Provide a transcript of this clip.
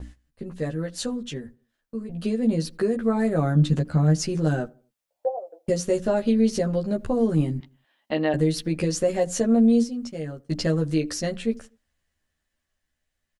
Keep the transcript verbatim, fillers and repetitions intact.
Confederate soldier who had given his good right arm to the cause he loved, because they thought he resembled Napoleon, and others because they had some amusing tale to tell of the eccentric